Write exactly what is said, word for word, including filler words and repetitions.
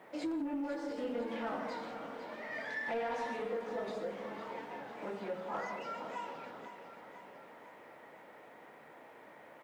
Too numerous to even count. I ask you to look closely with your heart.